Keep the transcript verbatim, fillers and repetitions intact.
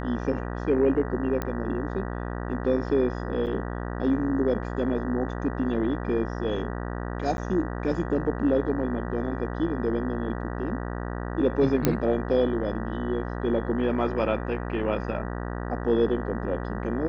y se, se vuelve comida canadiense. Entonces eh, hay un lugar que se llama Smoke's Poutinerie, que es eh, casi, casi tan popular como el McDonald's aquí, donde venden el poutine, y lo puedes encontrar en todo lugar, y es de la comida más barata que vas a, a poder encontrar aquí en Canadá.